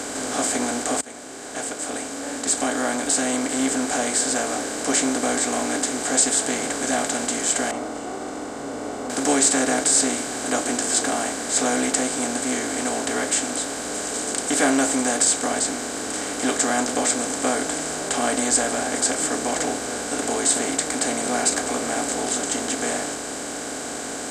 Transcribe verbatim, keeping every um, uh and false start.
huffing and puffing effortfully, despite rowing at the same even pace as ever, pushing the boat along at impressive speed without undue strain. The boy stared out to sea and up into the sky, slowly taking in the view in all directions. He found nothing there to surprise him. He looked around the bottom of the boat, tidy as ever except for a bottle at the boy's feet containing the last couple of mouthfuls of ginger beer.